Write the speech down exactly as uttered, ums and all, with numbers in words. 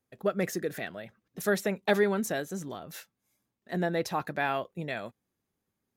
Like, what makes a good family? The first thing everyone says is love. And then they talk about, you know,